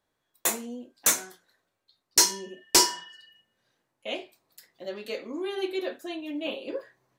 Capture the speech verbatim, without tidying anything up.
Mi, ah, mi, ah. Okay? And then we get really good at playing your name.